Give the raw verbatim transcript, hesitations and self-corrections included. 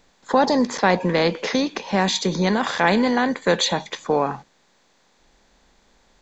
Vor dem Zweiten Weltkrieg herrschte hier noch reine Landwirtschaft vor.